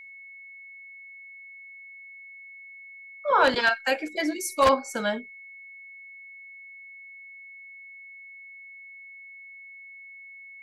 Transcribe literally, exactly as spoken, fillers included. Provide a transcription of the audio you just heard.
Olha, até que fez um esforço, né?